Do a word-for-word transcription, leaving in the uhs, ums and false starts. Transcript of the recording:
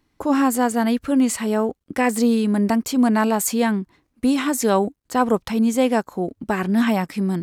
खहा जाजानायफोरनि सायाव गाज्रि मोन्दांथि मोनालासै आं बे हाजोआव जाब्रबथायनि जायगाखौ बारनो हायाखैमोन।